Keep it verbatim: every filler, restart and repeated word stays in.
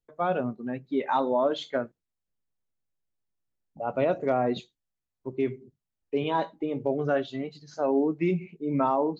preparando, né? Que a lógica dá para ir atrás, porque tem, a- tem bons agentes de saúde e maus